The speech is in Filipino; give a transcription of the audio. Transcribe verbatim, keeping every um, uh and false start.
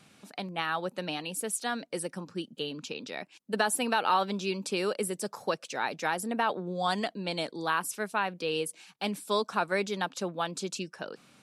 And now with the Mani system is a complete game changer. The best thing about Olive and June too is it's a quick dry. Dries in about one minute, lasts for five days, and full coverage in up to one to two coats.